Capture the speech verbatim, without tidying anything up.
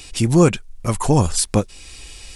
He would, of course, but